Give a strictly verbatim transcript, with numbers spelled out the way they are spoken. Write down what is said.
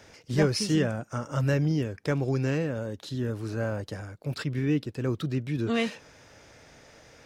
Il y a aussi un, un ami camerounais qui vous a, qui a contribué, qui était là au tout début de... Oui.